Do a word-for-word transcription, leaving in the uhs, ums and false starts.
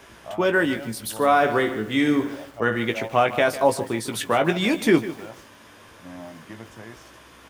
Twitter. You can subscribe, rate, review, wherever you get your podcast. Also, please subscribe to the YouTube.